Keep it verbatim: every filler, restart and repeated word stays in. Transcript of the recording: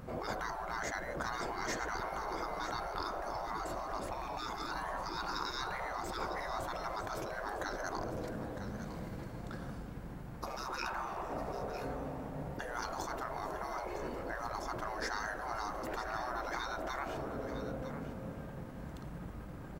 وحده لا شريك له وأشهد أن محمدا عبده ورسوله صلى الله عليه وعلى آله وصحبه وسلم تسليما كثيرا. أما بعد، أيها الأخوة المؤمنون، أيها الأخوة المشاهدون والمستمعون لهذا الدرس،